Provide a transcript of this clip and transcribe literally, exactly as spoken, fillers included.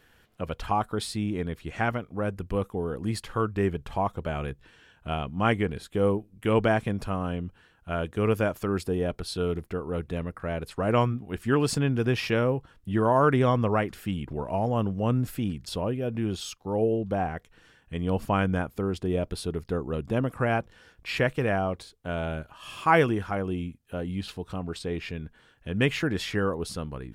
of autocracy. And if you haven't read the book or at least heard David talk about it, uh, my goodness, go go back in time. Uh, go to that Thursday episode of Dirt Road Democrat. It's right on. If you're listening to this show, you're already on the right feed. We're all on one feed. So all you got to do is scroll back and you'll find that Thursday episode of Dirt Road Democrat. Check it out. Uh, highly, highly uh, useful conversation. And make sure to share it with somebody.